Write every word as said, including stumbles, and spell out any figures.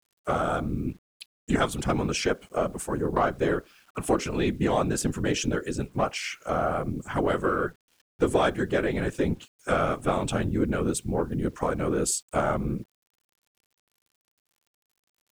um, you have some time on the ship uh, before you arrive there. Unfortunately, beyond this information, there isn't much. Um, however, the vibe you're getting, and I think uh, Valentine, you would know this, Morgan, you would probably know this. Um,